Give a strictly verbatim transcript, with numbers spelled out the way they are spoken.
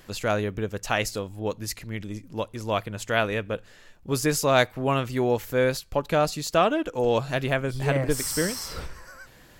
Australia a bit of a taste of what this community is like in Australia. But was this like one of your first podcasts you started, or had you have a, yes. had a bit of experience?